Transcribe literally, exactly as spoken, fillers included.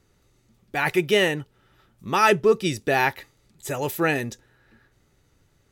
Back again. MyBookie's back. Tell a friend.